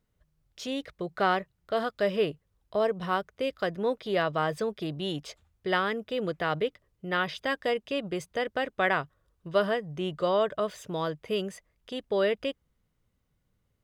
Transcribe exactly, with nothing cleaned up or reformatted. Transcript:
चीख पुकार क़हक़हे, और भागते क़दमों की आवाज़ों के बीच, प्लान के मुताबिक, नाश्ता करके बिस्तर पर पड़ा, वह 'the God of small things' की पोयटिक